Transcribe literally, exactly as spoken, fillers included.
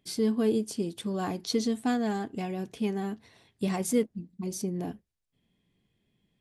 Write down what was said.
是会一起出来吃吃饭啊，聊聊天啊，也还是挺开心的。